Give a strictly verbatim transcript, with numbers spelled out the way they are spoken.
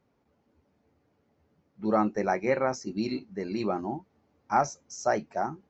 Durante la Guerra Civil del Líbano, As-Saika